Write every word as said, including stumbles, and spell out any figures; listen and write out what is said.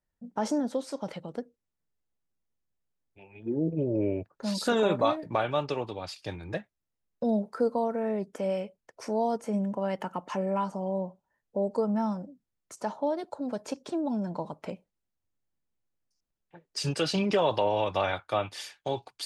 맛있는 소스가 되거든? 오, 그럼 소스 마- 그거를, 말만 들어도 맛있겠는데? 어, 그거를 이제 구워진 거에다가 발라서 먹으면 진짜 허니콤보 치킨 먹는 것 같아. 진짜 신기하다. 나 약간, 어,